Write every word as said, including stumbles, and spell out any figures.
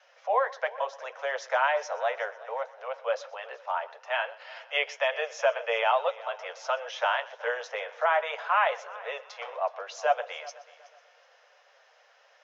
Four, expect mostly clear skies, a lighter north-northwest wind at five to ten. The extended seven-day outlook, plenty of sunshine for Thursday and Friday, highs in the mid to upper seventies.